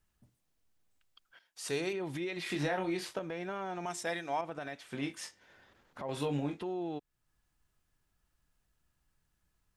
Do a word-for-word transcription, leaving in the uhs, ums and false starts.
Sei, eu vi, eles fizeram isso também na, numa série nova da Netflix. Causou muito.